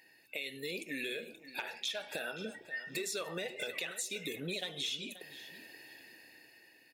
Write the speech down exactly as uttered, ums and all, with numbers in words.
est né le à Chatham, désormais un quartier de Miramichi,